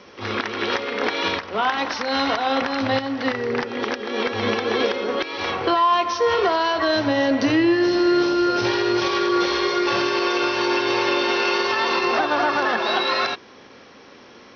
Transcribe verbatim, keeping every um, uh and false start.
like some other men do, like some other men do.